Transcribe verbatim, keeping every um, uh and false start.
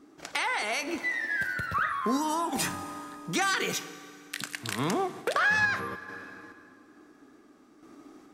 Egg? Ooh, got it! Hmm? Ah!